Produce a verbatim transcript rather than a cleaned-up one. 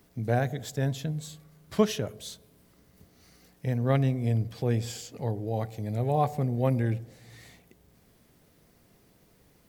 back extensions, push-ups, and running in place or walking. And I've often wondered